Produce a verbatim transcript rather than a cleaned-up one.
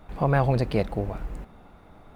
พ่อแม่คงจะเกลียดกูอะ